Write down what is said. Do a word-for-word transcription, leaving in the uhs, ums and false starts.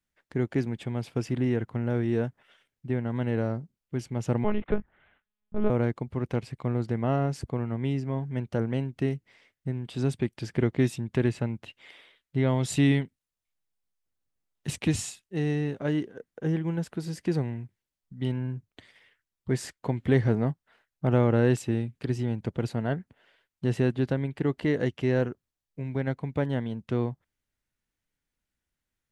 Creo que es mucho más fácil lidiar con la vida de una manera pues más armónica a la hora de comportarse con los demás, con uno mismo, mentalmente, en muchos aspectos creo que es interesante. Digamos, sí, es que es, eh, hay, hay algunas cosas que son bien pues complejas, ¿no? A la hora de ese crecimiento personal. Ya sea, yo también creo que hay que dar un buen acompañamiento